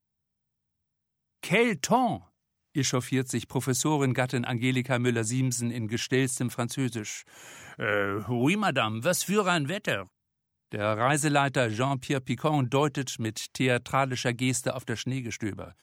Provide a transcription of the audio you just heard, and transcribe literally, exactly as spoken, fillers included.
Quel temps! Echauffiert sich Professorin-Gattin Angelika Müller-Siemsen in gestellstem Französisch. Äh, oui, Madame, was für ein Wetter! Der Reiseleiter Jean-Pierre Picon deutet mit theatralischer Geste auf das Schneegestöber.